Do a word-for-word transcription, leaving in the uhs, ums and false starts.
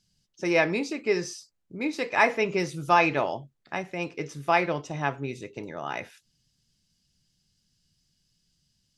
So yeah, music is music, I think, is vital. I think it's vital to have music in your life.